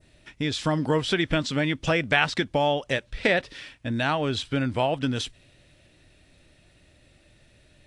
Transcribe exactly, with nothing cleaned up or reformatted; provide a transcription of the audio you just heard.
He is from Grove City, Pennsylvania, played basketball at Pitt, and now has been involved in this